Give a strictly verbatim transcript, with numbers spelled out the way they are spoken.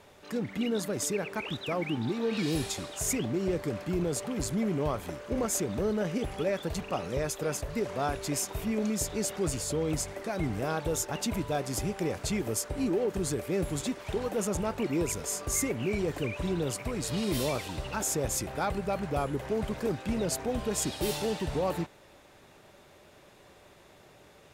Campinas vai ser a capital do meio ambiente. Semeia Campinas dois mil e nove. Uma semana repleta de palestras, debates, filmes, exposições, caminhadas, atividades recreativas e outros eventos de todas as naturezas. Semeia Campinas dois mil e nove. Acesse w w w ponto campinas ponto s p ponto gov.